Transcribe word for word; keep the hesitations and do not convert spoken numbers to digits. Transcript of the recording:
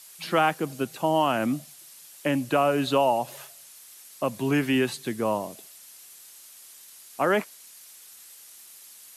track of the time and doze off, oblivious to God. I reckon